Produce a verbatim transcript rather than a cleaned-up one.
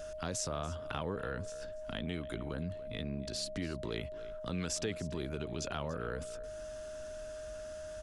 I saw our Earth. I knew, Goodwin, indisputably, unmistakably that it was our Earth.